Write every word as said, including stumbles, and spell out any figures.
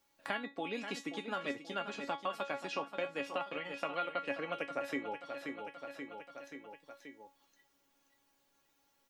Κάνει πολύ ελκυστική την Αμερική να πεις ότι θα πάω, θα καθίσω πέντε εφτά χρόνια και θα βγάλω κάποια χρήματα και θα φύγω.